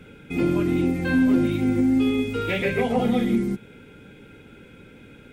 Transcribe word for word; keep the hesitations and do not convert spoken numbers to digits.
Company, company, get it, go, company.